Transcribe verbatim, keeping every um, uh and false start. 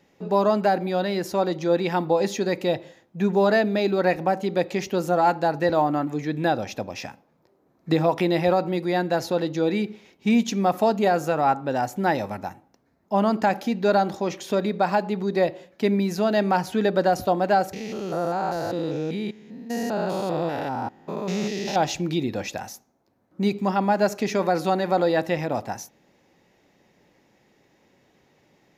باران در میانه سال جاری هم باعث شده که دوباره میل و رغبتی به کشت و زراعت در دل آنان وجود نداشته باشد. دهاقین هرات میگویند در سال جاری هیچ مفادی از زراعت به دست نیاوردند. آنان تاکید دارند خشکسالی به حدی بوده که میزان محصول به دست آمده است چشمگیری داشته است. نیک محمد از کشاورزان ولایت هرات است.